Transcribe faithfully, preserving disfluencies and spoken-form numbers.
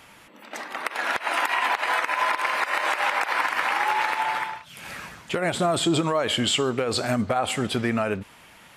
Joining us now is Susan Rice, who served as ambassador to the United States.